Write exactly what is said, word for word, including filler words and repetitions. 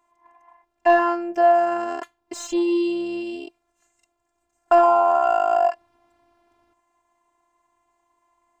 and uh, she uh